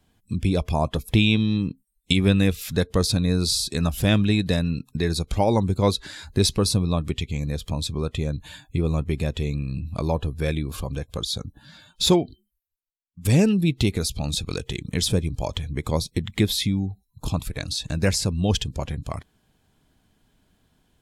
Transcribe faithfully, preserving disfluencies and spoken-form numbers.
be a part of team. Even if that person is in a family, then there is a problem because this person will not be taking any responsibility and you will not be getting a lot of value from that person. So when we take responsibility, it's very important because it gives you confidence, and that's the most important part.